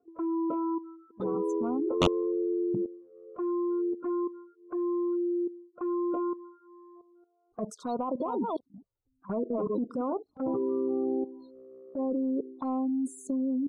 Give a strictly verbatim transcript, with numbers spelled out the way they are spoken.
Last one. Let's try that again. All right, ready, keep going. Ready and sing.